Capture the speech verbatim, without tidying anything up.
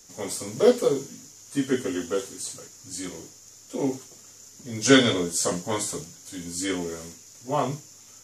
constant beta, typically beta is like zero, two. In general, it's some constant between zero and one.